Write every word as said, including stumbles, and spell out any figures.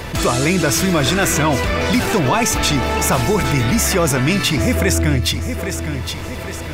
Além da sua imaginação, Lipton Ice Tea, sabor deliciosamente refrescante. Refrescante.